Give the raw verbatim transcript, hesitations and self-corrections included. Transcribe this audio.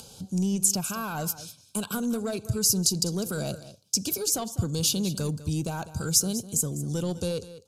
needs to have, and I'm the right person to deliver it. To give yourself permission to go be that person is a little bit